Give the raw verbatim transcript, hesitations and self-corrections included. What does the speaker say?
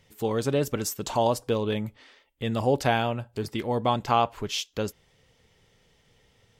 floors it is, but it's the tallest building in the whole town. There's the orb on top, which does